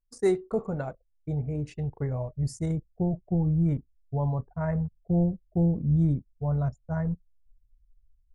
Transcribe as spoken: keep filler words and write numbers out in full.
say coconut in Haitian Creole, you say cocoye. One more time, cocoye. One last time.